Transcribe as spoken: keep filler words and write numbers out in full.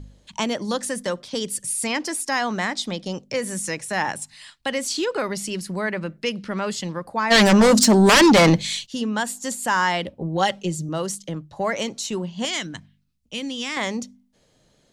And it looks as though Kate's Santa-style matchmaking is a success. But as Hugo receives word of a big promotion requiring a move to London, he must decide what is most important to him. In the end,